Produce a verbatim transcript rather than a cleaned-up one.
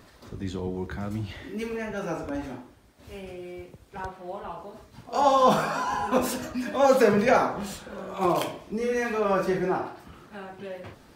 So these are all wakami. 你们两个啥子关系啊？诶，老婆老公。哦，哦，这么的啊？哦，你们两个结婚了？啊，对。